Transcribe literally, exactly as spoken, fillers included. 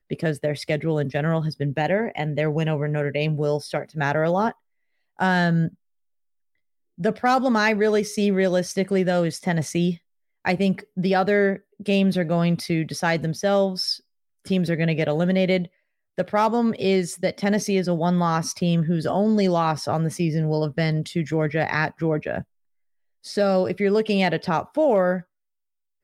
because their schedule in general has been better and their win over Notre Dame will start to matter a lot. Um, the problem I really see realistically, though, is Tennessee. I think the other games are going to decide themselves. Teams are going to get eliminated. The problem is that Tennessee is a one-loss team whose only loss on the season will have been to Georgia at Georgia. So if you're looking at a top four,